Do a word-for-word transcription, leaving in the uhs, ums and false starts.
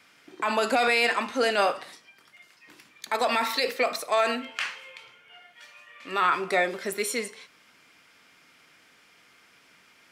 And we're going, I'm pulling up. I got my flip-flops on. Nah, I'm going because this is...